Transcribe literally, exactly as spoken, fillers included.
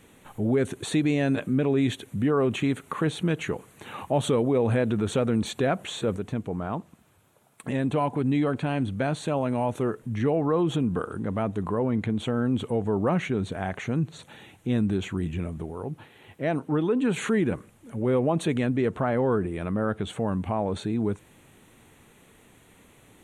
with C B N Middle East Bureau Chief Chris Mitchell. Also, we'll head to the southern steps of the Temple Mount and talk with New York Times best-selling author Joel Rosenberg about the growing concerns over Russia's actions in this region of the world. And religious freedom will once again be a priority in America's foreign policy with